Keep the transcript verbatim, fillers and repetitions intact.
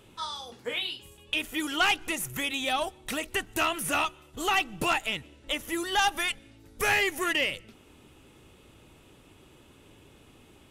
Oh, peace! If you like this video, click the thumbs up, like button. If you love it, favorite it!